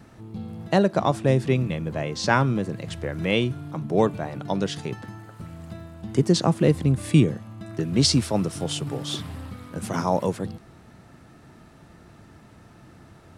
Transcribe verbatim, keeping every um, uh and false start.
Elke aflevering nemen wij je samen met een expert mee aan boord bij een ander schip. Dit is aflevering vier, de missie van de Vossenbos. Een verhaal over